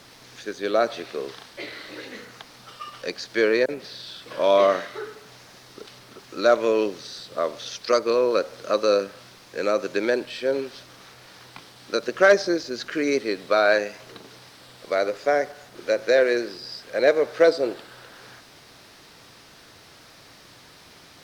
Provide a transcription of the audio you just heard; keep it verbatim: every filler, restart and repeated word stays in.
physiological experience or levels of struggle at other, in other dimensions, that the crisis is created by, by the fact that there is an ever-present